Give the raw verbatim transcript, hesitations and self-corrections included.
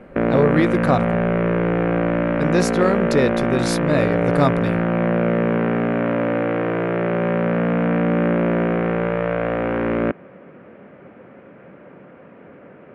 I will read the codicil. And this Durham did to the dismay of the company.